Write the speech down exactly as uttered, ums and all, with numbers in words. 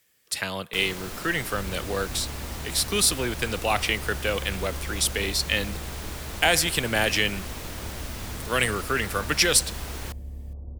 talent, a recruiting firm that works exclusively within the blockchain, crypto, and Web three space. And as you can imagine, running a recruiting firm, but just